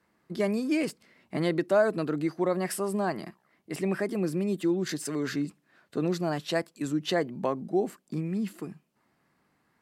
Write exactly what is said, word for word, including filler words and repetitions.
И они есть, и они обитают на других уровнях сознания. Если мы хотим изменить и улучшить свою жизнь, то нужно начать изучать богов и мифы.